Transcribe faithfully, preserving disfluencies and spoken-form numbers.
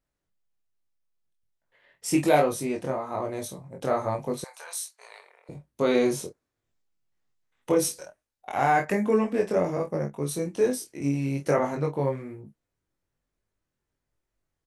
Sí, claro, sí, he trabajado en eso. He trabajado en call centers. eh, Pues, pues acá en Colombia he trabajado para call centers y trabajando con